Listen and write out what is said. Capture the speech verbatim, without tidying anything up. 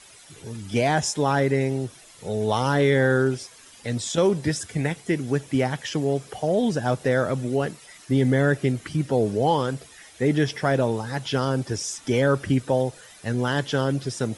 gaslighting, liars, and so disconnected with the actual polls out there of what the American people want. They just try to latch on to scare people and latch on to some